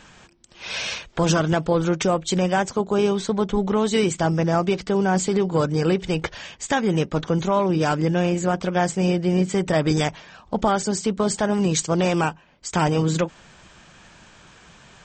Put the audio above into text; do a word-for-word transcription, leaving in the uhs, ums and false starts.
Požar na području općine Gacko, koji je u subotu ugrozio i stambene objekte u naselju Gornji Lipnik, stavljen je pod kontrolu i javljeno je iz vatrogasne jedinice Trebinje. Opasnosti po stanovništvo nema. Stanje uzrok